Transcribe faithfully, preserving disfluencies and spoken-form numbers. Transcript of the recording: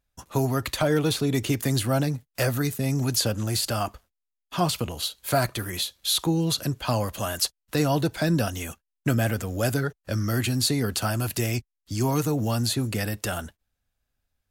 who work tirelessly to keep things running, everything would suddenly stop. Hospitals, factories, schools, and power plants, they all depend on you. No matter the weather, emergency, or time of day, you're the ones who get it done.